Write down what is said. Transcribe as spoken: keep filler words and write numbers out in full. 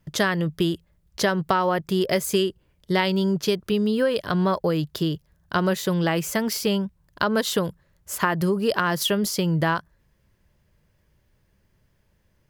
ꯃꯆꯥꯅꯨꯄꯤ ꯆꯝꯄꯥꯋꯇꯤ ꯑꯁꯤ ꯂꯥꯏꯅꯤꯡ ꯆꯦꯠꯄꯤ ꯃꯤꯑꯣꯏ ꯑꯃ ꯑꯣꯏꯈꯤ ꯑꯃꯁꯨꯡ ꯂꯥꯏꯁꯪꯁꯤꯡ ꯑꯃꯁꯨꯡ ꯁꯥꯙꯨꯒꯤ ꯑꯥꯁ꯭ꯔꯝꯁꯤꯡꯗ